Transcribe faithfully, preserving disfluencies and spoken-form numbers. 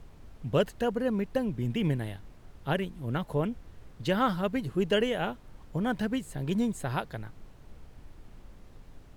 ᱵᱟᱛᱷᱴᱟᱵ ᱨᱮ ᱢᱤᱫᱴᱟᱝ ᱵᱤᱸᱫᱤ ᱢᱮᱱᱟᱭᱟ ᱟᱨ ᱤᱧ ᱚᱱᱟ ᱠᱷᱚᱱ ᱡᱟᱦᱟᱸ ᱦᱟᱹᱵᱤᱡ ᱦᱩᱭ ᱫᱟᱲᱮᱭᱟᱜᱼᱟ ᱚᱱᱟ ᱫᱷᱟᱹᱵᱤᱡ ᱥᱟᱺᱜᱤᱧᱤᱧ ᱥᱟᱦᱟᱜ ᱠᱟᱱᱟ ᱾